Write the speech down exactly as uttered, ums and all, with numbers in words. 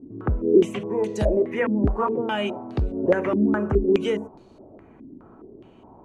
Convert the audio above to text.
Isipeta ni pia mkwamai. Dava mwanti kujesi.